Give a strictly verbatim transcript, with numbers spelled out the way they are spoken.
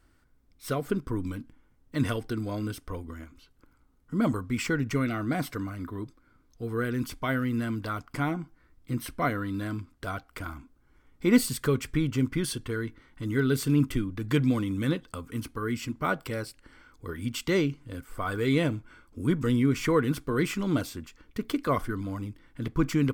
self-improvement, and health and wellness programs. Remember, be sure to join our mastermind group over at inspiring them dot com, inspiring them dot com. Hey, this is Coach P, Jim Pusateri, and you're listening to the Good Morning Minute of Inspiration podcast, where each day at five a.m., we bring you a short inspirational message to kick off your morning and to put you into